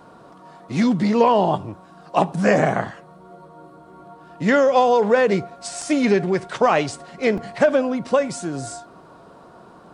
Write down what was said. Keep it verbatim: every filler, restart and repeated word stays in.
You belong up there. You're already seated with Christ in heavenly places.